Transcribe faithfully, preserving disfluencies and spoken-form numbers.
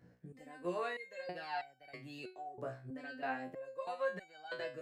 Дорогой, дорогая, дорогие оба, дорогая, дорогого довела до